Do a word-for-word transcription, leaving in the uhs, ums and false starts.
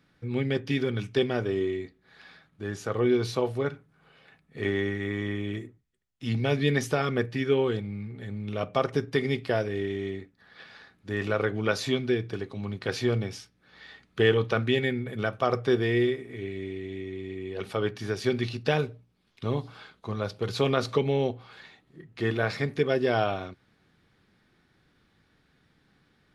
muy metido en el tema de, de desarrollo de software, eh, y más bien estaba metido en, en la parte técnica de, de la regulación de telecomunicaciones, pero también en, en la parte de eh, alfabetización digital, ¿no? Con las personas, cómo que la gente vaya